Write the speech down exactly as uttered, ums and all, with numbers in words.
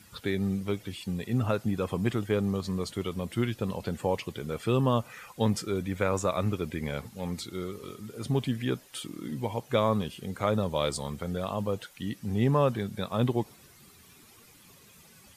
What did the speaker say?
den wirklichen Inhalten, die da vermittelt werden müssen. Das tötet natürlich dann auch den Fortschritt in der Firma und äh, diverse andere Dinge. Und äh, es motiviert überhaupt gar nicht, in keiner Weise. Und wenn der Arbeitnehmer den, den Eindruck